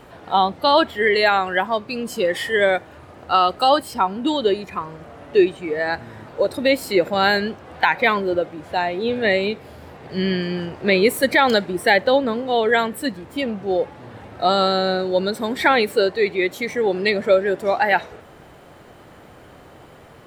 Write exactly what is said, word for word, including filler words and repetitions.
呃高质量，然后并且是呃高强度的一场对决。我特别喜欢打这样子的比赛，因为嗯每一次这样的比赛都能够让自己进步。呃我们从上一次的对决，其实我们那个时候就说哎呀